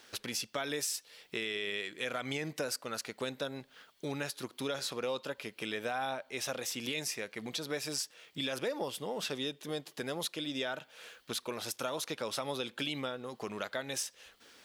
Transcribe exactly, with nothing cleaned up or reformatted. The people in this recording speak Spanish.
Las principales eh, herramientas con las que cuentan una estructura sobre otra que, que le da esa resiliencia que muchas veces, y las vemos, ¿no? O sea, evidentemente tenemos que lidiar pues, con los estragos que causamos del clima, ¿no? Con huracanes